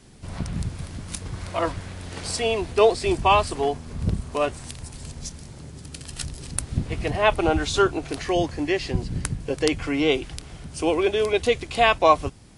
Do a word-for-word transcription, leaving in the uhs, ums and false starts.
are seem don't seem possible, but it can happen under certain controlled conditions that they create. So what we're going to do, we're going to take the cap off of